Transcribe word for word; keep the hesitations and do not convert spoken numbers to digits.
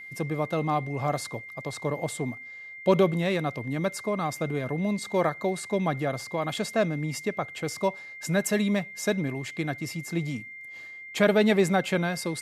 Víc obyvatel má Bulharsko, a to skoro osm. Podobně je na tom Německo, následuje Rumunsko, Rakousko, Maďarsko a na šestém místě pak Česko s necelými sedmi lůžky na tisíc lidí. Červeně vyznačené jsou